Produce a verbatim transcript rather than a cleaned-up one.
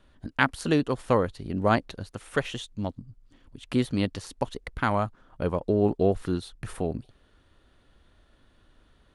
an absolute authority in right as the freshest modern, which gives me a despotic power over all authors before me.